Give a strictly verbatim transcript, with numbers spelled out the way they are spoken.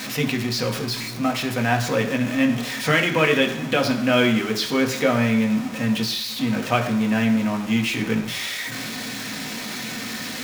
think of yourself as much of an athlete. And, and for anybody that doesn't know you, it's worth going and, and just, you know, typing your name in on YouTube and